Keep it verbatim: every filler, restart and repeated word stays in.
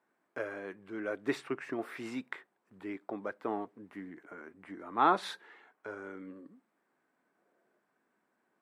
euh, de la destruction physique des combattants du, euh, du Hamas, euh,